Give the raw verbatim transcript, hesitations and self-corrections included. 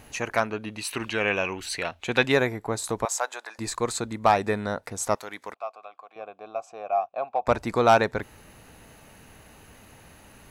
cercando di distruggere la Russia. C'è da dire che questo passaggio del discorso di Biden, che è stato riportato dal Corriere della Sera, è un po' particolare perché